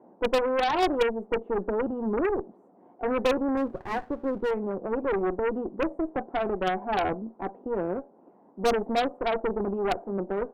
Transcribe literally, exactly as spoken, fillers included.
But the reality is, is that your baby moves. And your baby moves actively during your labor. Your baby, this is the part of the head up here that is most likely going to be what's in the birth